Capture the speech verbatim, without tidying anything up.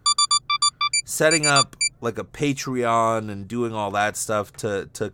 setting up like a Patreon and doing all that stuff to, to